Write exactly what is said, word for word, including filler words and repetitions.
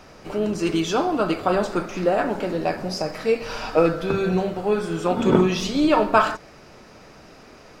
Contes et légendes, dans des croyances populaires auxquelles elle a consacré euh, de nombreuses anthologies, en partie